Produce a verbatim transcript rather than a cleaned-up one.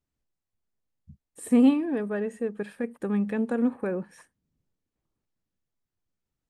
Sí, me parece perfecto, me encantan los juegos.